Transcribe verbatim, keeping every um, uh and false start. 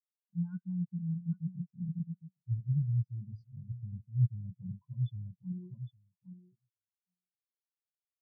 Nachhaltiger, nachhaltiger. Also immer so das, glaube ich, mit Konsola von Konsola von Konsola von.